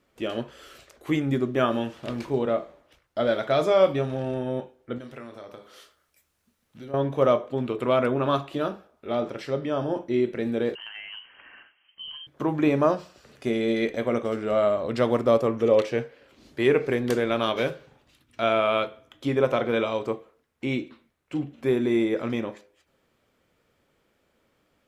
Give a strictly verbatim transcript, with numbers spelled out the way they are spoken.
Quindi dobbiamo ancora... Vabbè, la casa abbiamo... l'abbiamo prenotata. Dobbiamo ancora appunto trovare una macchina, l'altra ce l'abbiamo, e prendere... Il problema, che è quello che ho già, ho già guardato al veloce, per prendere la nave, uh, chiede la targa dell'auto. E tutte le... almeno...